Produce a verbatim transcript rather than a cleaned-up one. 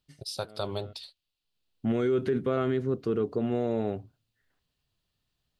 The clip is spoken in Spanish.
exactamente. Muy útil para mi futuro como,